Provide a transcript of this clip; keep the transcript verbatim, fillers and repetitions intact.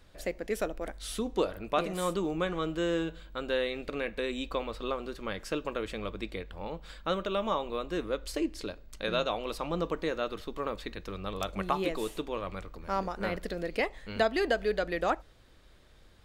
Website பற்றி சொல்ல போகிறேன். சூப்பர். பார்த்தீங்கன்னா வந்து உமன் வந்து அந்த இன்டர்நெட்டு இ காமர்ஸ் எல்லாம் வந்து சும்மா எக்ஸல் பண்ணுற விஷயங்களை பற்றி கேட்டோம். அது மட்டும் இல்லாமல் அவங்க வந்து வெப்சைட்ஸில் ஏதாவது அவங்கள சம்மந்தப்பட்டு ஏதாவது ஒரு சூப்பரான வெப்சைட் எடுத்துகிட்டு வந்தால் நல்லா இருக்கும். டாபிக் ஒத்து போகிற மாதிரி இருக்கும். ஆமாம், நான் எடுத்துகிட்டு வந்திருக்கேன். W W W dot